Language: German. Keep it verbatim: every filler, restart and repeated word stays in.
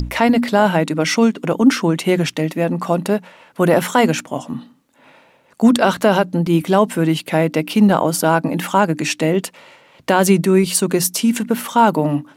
keine Klarheit über Schuld oder Unschuld hergestellt werden konnte, wurde er freigesprochen. Gutachter hatten die Glaubwürdigkeit der Kinderaussagen in Frage gestellt, da sie durch suggestive Befragung